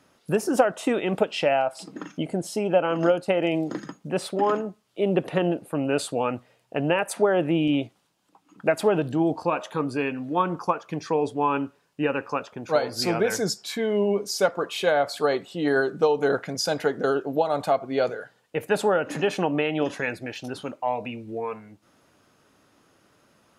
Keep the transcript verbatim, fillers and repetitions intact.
This is our two input shafts. You can see that I'm rotating this one independent from this one, and that's where the that's where the dual clutch comes in. One clutch controls one, the other clutch controls right, the so other. Right, so this is two separate shafts right here, though they're concentric, they're one on top of the other. If this were a traditional manual transmission, this would all be one